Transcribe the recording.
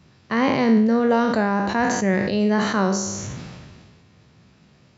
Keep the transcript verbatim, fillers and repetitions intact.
I am no longer a partner in the house.